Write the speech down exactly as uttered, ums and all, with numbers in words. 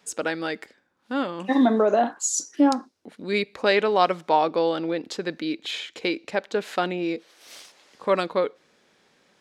but I'm like, oh. I remember this. Yeah. We played a lot of Boggle and went to the beach. Kate kept a funny, quote unquote,